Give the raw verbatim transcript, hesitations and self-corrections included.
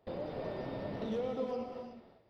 ఏడు